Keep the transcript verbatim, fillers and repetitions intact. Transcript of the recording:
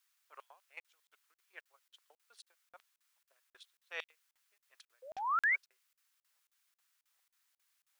but all angels agree on what is coldest in them, that is to say, in intellectuality.